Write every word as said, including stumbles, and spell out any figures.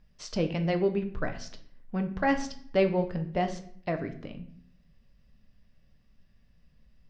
taken, they will be pressed. When pressed, they will confess everything.